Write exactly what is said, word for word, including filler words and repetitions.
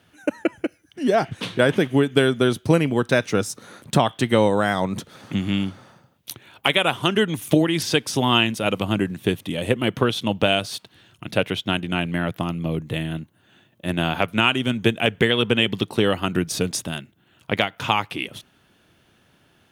yeah. yeah, I think we're, there. There's plenty more Tetris talk to go around. Mm-hmm. I got one hundred forty-six lines out of one hundred fifty. I hit my personal best on Tetris ninety-nine Marathon Mode, Dan, and uh, have not even been. I've barely been able to clear one hundred since then. I got cocky.